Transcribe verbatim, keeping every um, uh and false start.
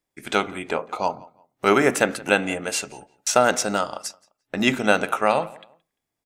photography dot com, where we attempt to blend the immiscible, science and art, and you can learn the craft